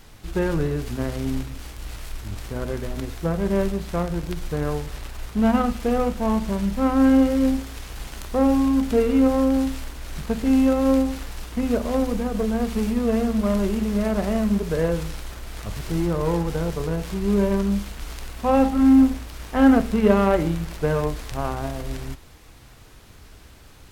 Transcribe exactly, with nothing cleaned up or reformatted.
spell his name. He stuttered and he spluttered as he started to spell. Now spell for some time. Oh, potato, potato, double S U M, while eating at a ham the best. A potato, double S U M, possum, and a P I E spells pie.